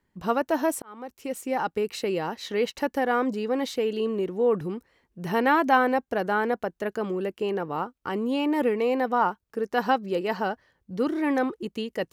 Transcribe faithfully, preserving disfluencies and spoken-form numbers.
भवतः सामर्थ्यस्य अपेक्षया श्रेष्ठतरां जीवनशैलीं निर्वोढुं धनादानप्रदानपत्रकमूलकेन वा अन्येन ऋणेन वा कृतः व्ययः दुर्ऋणम् इति कथ्यते।